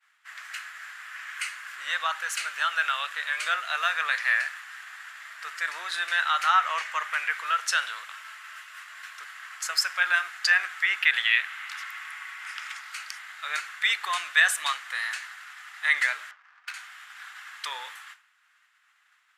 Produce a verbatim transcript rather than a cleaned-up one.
ये बात इसमें ध्यान देना होगा कि एंगल अलग अलग है तो त्रिभुज में आधार और परपेंडिकुलर चेंज होगा। तो सबसे पहले हम टेन पी के लिए अगर P को हम बेस मानते हैं एंगल, तो